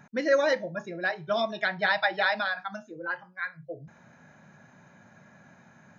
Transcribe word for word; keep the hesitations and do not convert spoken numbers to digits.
ไม่ใช่ว่าให้ผมมาเสียเวลาอีกรอบในการย้ายไปย้ายมานะครับมันเสียเวลาทำงานของผม